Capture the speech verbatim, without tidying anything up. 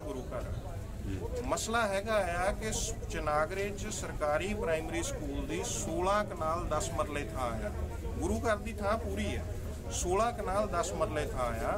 ਗੁਰੂ ਘਰ ਮਸਲਾ ਹੈਗਾ ਆ ਕਿ ਚਨਾਗਰੇ 'ਚ ਸਰਕਾਰੀ ਪ੍ਰਾਇਮਰੀ ਸਕੂਲ ਦੀ सोलह ਕਨਾਲ दस ਮਰਲੇ ਥਾਂ ਆ। ਗੁਰੂ ਘਰ ਦੀ ਥਾਂ ਪੂਰੀ ਆ, सोलह ਕਨਾਲ दस ਮਰਲੇ ਥਾਂ ਆ।